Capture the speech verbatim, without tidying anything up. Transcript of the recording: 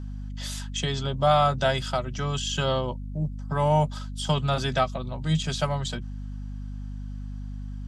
შეიძლება დაიხარჯოს უფრო ცოდნაზე დაყრდნობით, შესაბამისად